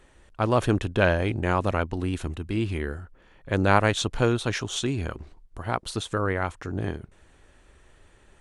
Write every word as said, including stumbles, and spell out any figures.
I love him today, now that I believe him to be here, and that I suppose I shall see him, perhaps this very afternoon.